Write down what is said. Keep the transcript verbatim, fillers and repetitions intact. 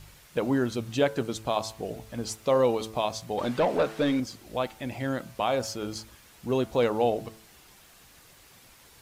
that we are as objective as possible and as thorough as possible, and don't let things like inherent biases really play a role.